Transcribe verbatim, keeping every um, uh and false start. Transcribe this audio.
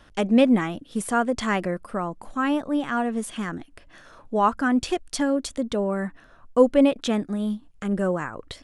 At midnight, he saw the tiger crawl quietly out of his hammock, walk on tiptoe to the door, open it gently, and go out.